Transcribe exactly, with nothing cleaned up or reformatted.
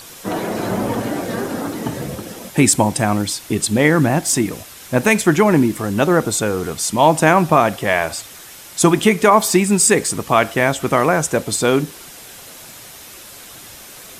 Hey, small towners, it's Mayor Matt Seal, and thanks for joining me for another episode of Small Town Podcast. So we kicked off season six of the podcast with our last episode,